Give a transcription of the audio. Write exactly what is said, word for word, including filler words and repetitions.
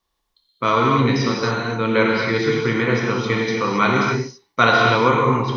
Paul, Minnesota, donde recibió sus primeras nociones formales para su labor como